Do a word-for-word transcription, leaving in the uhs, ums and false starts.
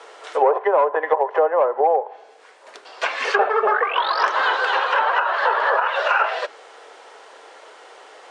멋있게 나올 테니까 걱정하지 말고.